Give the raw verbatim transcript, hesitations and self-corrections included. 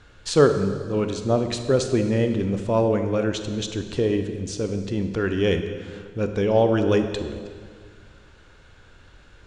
Certain, though it is not expressly named in the following letters to Mister Cave in seventeen thirty-eight, that they all relate to it.